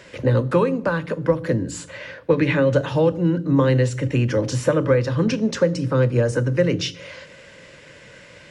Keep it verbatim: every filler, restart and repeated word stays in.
Now, going back, Brockens will be held at Howden Miners Cathedral to celebrate one hundred twenty-five years of the village.